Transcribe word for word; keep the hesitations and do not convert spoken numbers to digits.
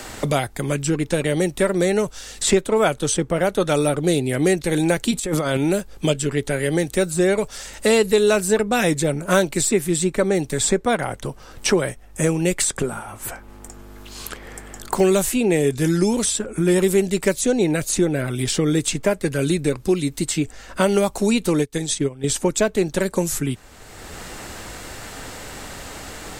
Karabakh, maggioritariamente armeno, si è trovato separato dall'Armenia, mentre il Nakhchivan, maggioritariamente azero, è dell'Azerbaigian, anche se fisicamente separato, cioè è un'exclave. Con la fine dell'U R S S, le rivendicazioni nazionali sollecitate da leader politici hanno acuito le tensioni, sfociate in tre conflitti.